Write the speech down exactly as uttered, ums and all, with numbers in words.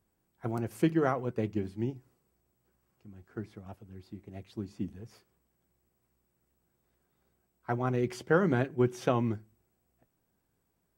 I want to figure out what that gives me. Get my cursor off of there so you can actually see this. I want to experiment with some